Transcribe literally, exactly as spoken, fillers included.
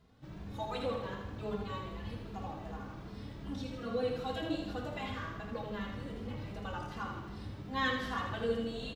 เขาก็โยนนะโยนงานอย่างนั้นให้คุณตลอดเวลามึงคิดดูนะเว้ยเขาจะมีเขาจะไปหาแบบโรงงานที่อื่นที่ไหนใครจะมารับทำงานขาดมาเดือนนี้